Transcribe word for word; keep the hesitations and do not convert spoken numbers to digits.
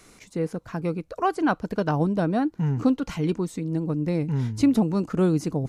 규제에서 가격이 떨어지는 아파트가 나온다면 음. 그건 또 달리 볼 수 있는 건데 음. 지금 정부는 그럴 의지가